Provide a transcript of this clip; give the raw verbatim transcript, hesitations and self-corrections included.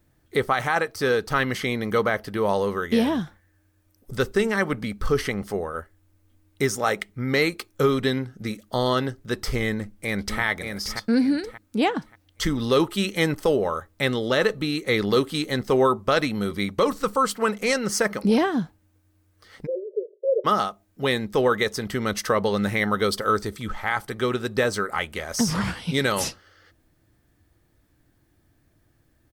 if I had it to time machine and go back to do all over again, yeah. the thing I would be pushing for is like make Odin the on the tin antagonist. Mm-hmm. Yeah. To Loki and Thor, and let it be a Loki and Thor buddy movie, both the first one and the second one. Yeah. Now you can set them up when Thor gets in too much trouble and the hammer goes to Earth if you have to go to the desert, I guess. Right. You know.